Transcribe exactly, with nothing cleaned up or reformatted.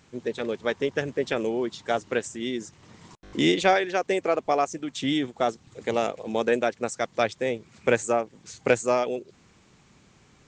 intermitente à noite. Vai ter intermitente à noite, caso precise. E já, ele já tem entrada para laço indutivo, caso aquela modernidade que nas capitais tem, se precisar, se precisar um,